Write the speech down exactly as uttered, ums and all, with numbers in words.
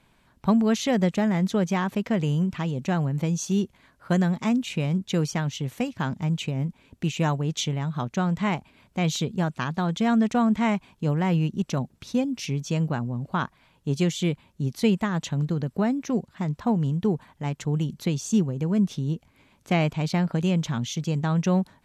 彭博社的专栏作家菲克林，他也撰文分析，核能安全就像是飞航安全，必须要维持良好状态，但是要达到这样的状态，有赖于一种偏执监管文化，也就是以最大程度的关注和透明度来处理最细微的问题。在台山核电厂事件当中，